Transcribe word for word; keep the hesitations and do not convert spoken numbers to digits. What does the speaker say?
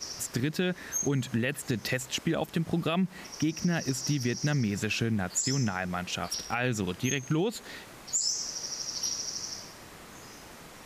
Das dritte und letzte Testspiel auf dem Programm. Gegner ist die vietnamesische Nationalmannschaft. Also direkt los.